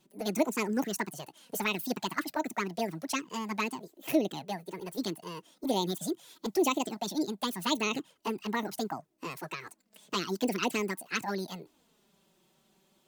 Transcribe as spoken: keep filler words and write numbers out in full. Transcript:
er weer druk ontstaan om nog weer stappen te zetten. Dus er waren vier pakketten afgesproken. Toen kwamen de beelden van Bucha uh, naar buiten. Die gruwelijke beelden die dan in dat weekend uh, iedereen heeft gezien. En toen zag je dat de Europese Unie in een tijd van vijf dagen een embargo op steenkool uh, voor elkaar had. Nou ja, en je kunt ervan uitgaan dat aardolie en